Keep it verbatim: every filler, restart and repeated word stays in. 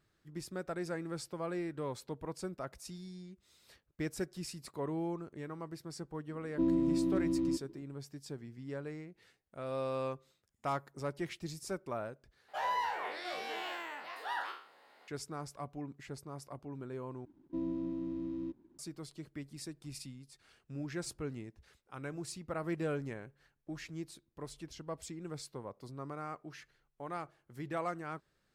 Bychom tady zainvestovali do sto procent akcí pět set tisíc korun, jenom aby jsme se podívali, jak historicky se ty investice vyvíjely, tak za těch čtyřicet let šestnáct a půl milionu si to z těch pět set tisíc může splnit a nemusí pravidelně už nic prostě třeba přiinvestovat. To znamená, už ona vydala nějak